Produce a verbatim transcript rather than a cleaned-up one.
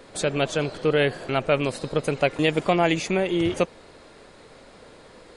Przed meczem, których na pewno w stu procentach nie wykonaliśmy i co